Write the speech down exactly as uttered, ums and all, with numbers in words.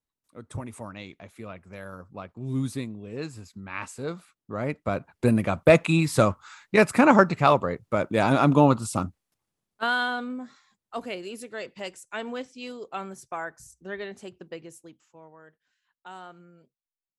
twenty-four and eight. I feel like they're like losing Liz is massive, right? But then they got Becky. So yeah, it's kind of hard to calibrate, but yeah, I'm going with the Sun. Um, okay. These are great picks. I'm with you on the Sparks. They're going to take the biggest leap forward. Um,